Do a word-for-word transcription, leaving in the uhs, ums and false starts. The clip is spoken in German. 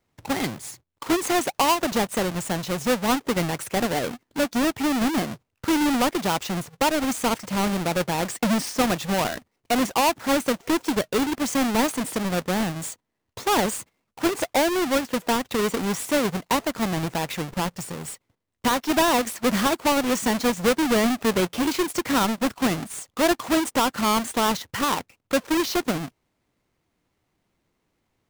Quince. Quince has all the jet-setting essentials you'll want for your next getaway, like European linen, premium luggage options, buttery soft Italian leather bags, and so much more. And is all priced at fifty to eighty percent less than similar brands. Plus, Quince only works with factories that use safe and ethical manufacturing practices. Pack your bags with high-quality essentials you'll be wearing for vacations to come with Quince. Go to quince dot com slash pack for free shipping